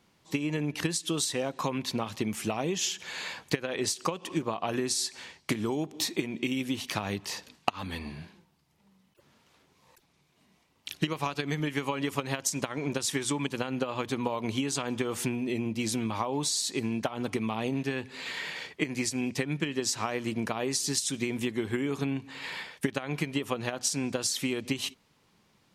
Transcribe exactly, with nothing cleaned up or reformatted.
denen Christus herkommt nach dem Fleisch, der da ist Gott über alles, gelobt in Ewigkeit. Amen. Lieber Vater im Himmel, wir wollen dir von Herzen danken, dass wir so miteinander heute Morgen hier sein dürfen, in diesem Haus, in deiner Gemeinde, in diesem Tempel des Heiligen Geistes, zu dem wir gehören. Wir danken dir von Herzen, dass wir dich